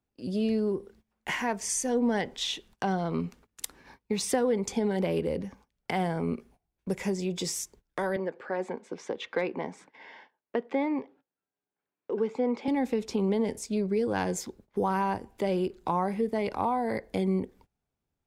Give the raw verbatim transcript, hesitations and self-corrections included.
you have so much, um, you're so intimidated um, because you just are in the presence of such greatness. But then within ten or fifteen minutes, you realize why they are who they are and